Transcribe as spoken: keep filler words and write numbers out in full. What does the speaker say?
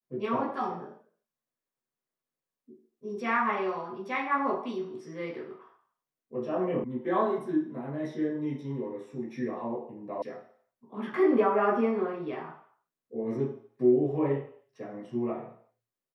你要会动的。你家还有，你家应该会有壁虎之类的吧？我家没有，你不要一直拿那些你已经有的数据，然后引导讲。我就跟你聊聊天而已啊。我是不会讲出来。